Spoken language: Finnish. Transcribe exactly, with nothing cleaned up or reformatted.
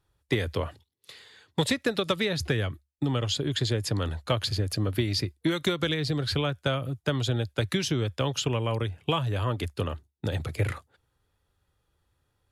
tietoa. Mutta sitten tuota viestejä numerossa yksi seitsemän kaksi seitsemän viisi. Yökyöpeli esimerkiksi laittaa tämmöisen, että kysyy, että onko sulla Lauri lahja hankittuna? No enpä kerro.